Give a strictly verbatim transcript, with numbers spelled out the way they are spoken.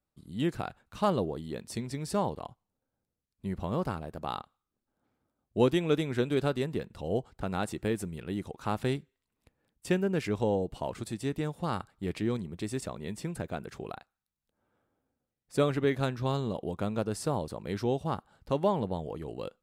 李凯看了我一眼，轻轻笑道：“女朋友打来的吧？”我定了定神，对他点点头。他拿起杯子抿了一口咖啡。签单的时候跑出去接电话，也只有你们这些小年轻才干得出来。像是被看穿了，我尴尬的笑笑没说话。他望了望我，又问：“